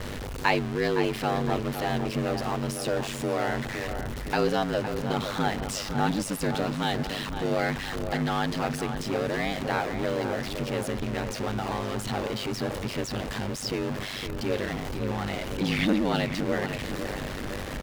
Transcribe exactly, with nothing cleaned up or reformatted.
I really fell in love with them because I was on the search for, I was on the, the hunt, not just the search, on hunt for a non-toxic deodorant that really worked, because I think that's one that all of us have issues with, because when it comes to deodorant, you want it, you really want it to work.